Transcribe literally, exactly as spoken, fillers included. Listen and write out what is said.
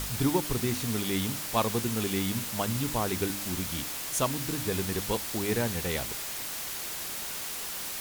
ധ്രുവപ്രദേശങ്ങളിലെയും പർവ്വതങ്ങളിലെയും മഞ്ഞുപാളികൾ ഉരുകി സമുദ്രജലനിരപ്പ് ഉയരാനിടയാകും.